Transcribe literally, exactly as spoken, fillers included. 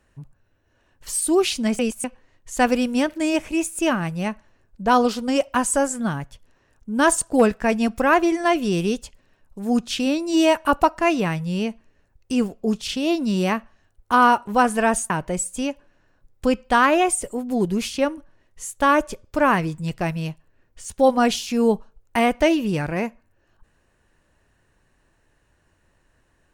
В сущности, современные христиане должны осознать, насколько неправильно верить в учение о покаянии и в учение о возрастатости, пытаясь в будущем стать праведниками с помощью этой веры.